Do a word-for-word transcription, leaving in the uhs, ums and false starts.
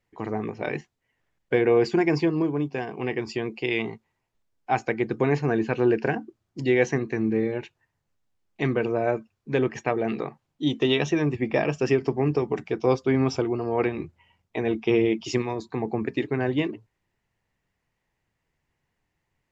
recordando, ¿sabes? Pero es una canción muy bonita, una canción que hasta que te pones a analizar la letra, llegas a entender en verdad de lo que está hablando. Y te llegas a identificar hasta cierto punto, porque todos tuvimos algún amor en, en el que quisimos como competir con alguien.